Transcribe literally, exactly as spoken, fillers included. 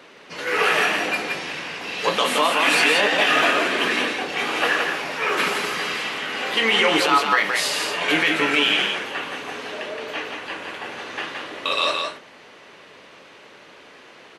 What the fuck? You see that? Give me your sound breaks. Give it to me. Uh.